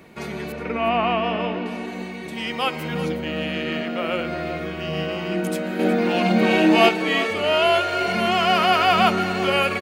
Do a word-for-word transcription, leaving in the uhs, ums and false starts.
Die Frau, die man fürs Leben liebt, und du, was die Sonne